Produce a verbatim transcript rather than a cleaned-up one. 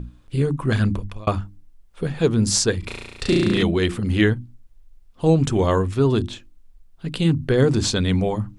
Dear Grandpapa, for heaven's sake, take me away from here, home to our village. I can't bear this anymore.